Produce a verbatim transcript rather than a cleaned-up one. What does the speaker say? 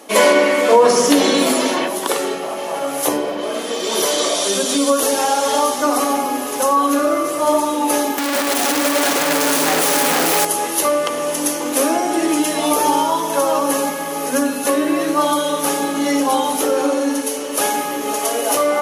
aussi. Je te regarde encore dans le fond. Que tu vivras encore le plus grand.